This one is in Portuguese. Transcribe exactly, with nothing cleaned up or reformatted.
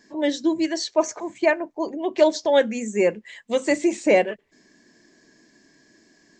umas dúvidas se posso confiar no, no que eles estão a dizer, vou ser sincera.